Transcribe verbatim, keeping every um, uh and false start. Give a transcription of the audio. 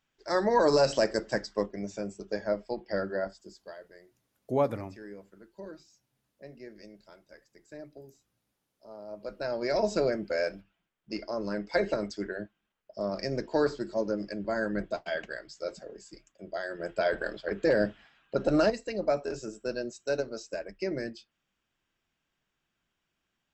are more or less like a textbook in the sense that they have full paragraphs describing Cuadro. material for the course and give in-context examples. Uh, but now we also embed the online Python tutor. Uh, in the course, we call them environment diagrams. That's how we see environment diagrams right there. But the nice thing about this is that instead of a static image,